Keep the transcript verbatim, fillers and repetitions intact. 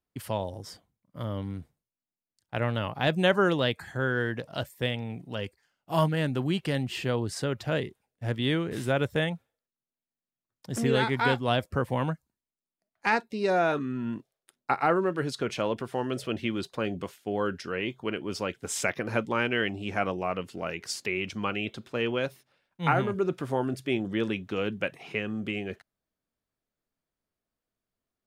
Falls. Um, I don't know. I've never like heard a thing like, oh man, the Weeknd show was so tight. Have you? Is that a thing? Is I mean, he like I, a good I, live performer? At the um, I remember his Coachella performance when he was playing before Drake, when it was like the second headliner and he had a lot of like stage money to play with. Mm-hmm. I remember the performance being really good, but him being a